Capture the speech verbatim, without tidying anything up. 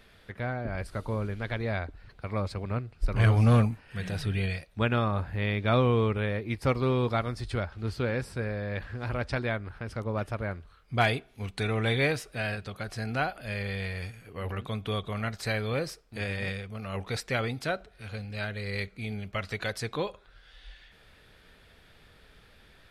Eskako lehendakaria, Carlos, egunon? Egunon, eta zuri ere. Bueno, e, gaur hitzordu e, garrantzitsua duzu ez, e, arratsaldean Eskako batzarrean? Bai, urtero legez, e, tokatzen da, e, aurrekontuak onartzea edo ez, e, bueno, aurkeztea behintzat, jendearekin partekatzeko.